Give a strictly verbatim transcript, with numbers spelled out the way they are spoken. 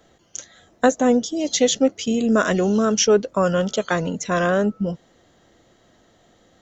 از تنگی چشم پیل معلومم شد آنان که غنیترند محتاج